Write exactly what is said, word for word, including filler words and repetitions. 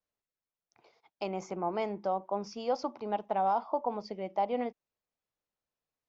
En ese momento, consiguió su primer trabajo como secretario en el